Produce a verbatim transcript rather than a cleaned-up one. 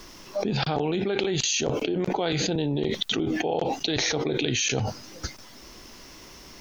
Bydd hawl i bleidleisio bum gwaith yn unig drwy bob dull o bleidleisio.